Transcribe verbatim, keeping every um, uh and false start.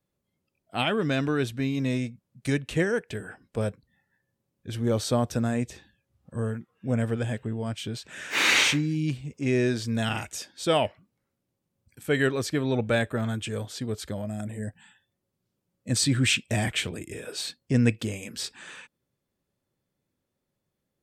I remember as being a good character, but as we all saw tonight, or whenever the heck we watched this, she is not. So I figured let's give a little background on Jill, see what's going on here, and see who she actually is in the games.